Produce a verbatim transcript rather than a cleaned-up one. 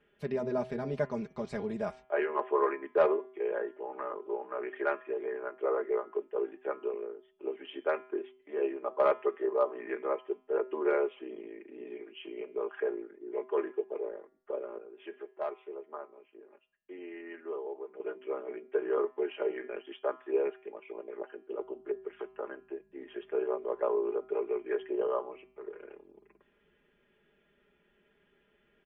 Feria de la Cerámica con, con seguridad. Hay un aforo limitado que hay con una, con una vigilancia, que hay una entrada que van contabilizando los, los visitantes, y hay un aparato que va midiendo las temperaturas y, y siguiendo el gel hidroalcohólico para, para desinfectarse las manos y demás. Y luego, bueno, dentro en el interior pues hay unas distancias que más o menos la gente la cumple perfectamente y se está llevando a cabo durante los dos días que llevamos.